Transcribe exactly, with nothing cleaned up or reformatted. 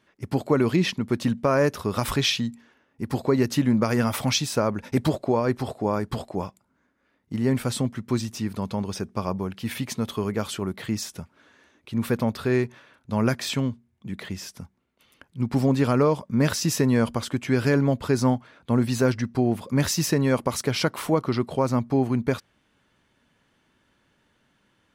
Et pourquoi le riche ne peut-il pas être rafraîchi? Et pourquoi y a-t-il une barrière infranchissable? Et pourquoi, et pourquoi, et pourquoi? Il y a une façon plus positive d'entendre cette parabole qui fixe notre regard sur le Christ, qui nous fait entrer dans l'action du Christ. Nous pouvons dire alors « Merci Seigneur parce que tu es réellement présent dans le visage du pauvre. Merci Seigneur parce qu'à chaque fois que je croise un pauvre, une personne